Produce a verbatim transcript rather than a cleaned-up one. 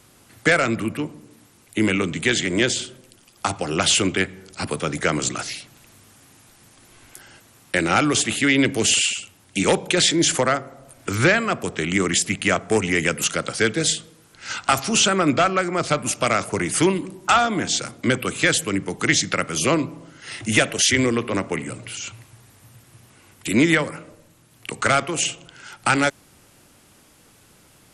Πέραν τούτου, οι μελλοντικές γενιές απολάσσονται από τα δικά μας λάθη. Ένα άλλο στοιχείο είναι πως η όποια συνεισφορά δεν αποτελεί οριστική απώλεια για τους καταθέτες, αφού σαν αντάλλαγμα θα τους παραχωρηθούν άμεσα μετοχές των υποκρίση τραπεζών για το σύνολο των απολειών τους. Την ίδια ώρα το κράτος ανα...